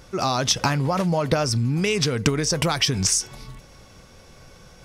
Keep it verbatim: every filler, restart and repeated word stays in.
Arch and one of Malta's major tourist attractions.